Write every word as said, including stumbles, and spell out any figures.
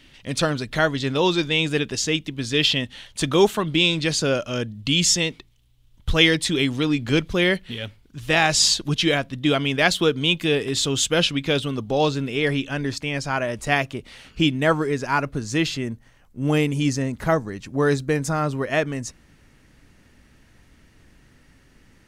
in terms of coverage. And those are things that at the safety position, to go from being just a, a decent player to a really good player, yeah. that's what you have to do. I mean, that's what Minkah is so special, because when the ball's in the air, he understands how to attack it. He never is out of position when he's in coverage, where it's been times where Edmonds